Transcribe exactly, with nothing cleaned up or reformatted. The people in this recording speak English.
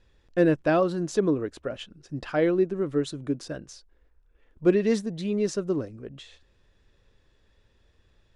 and a thousand similar expressions, entirely the reverse of good sense. But it is the genius of the language.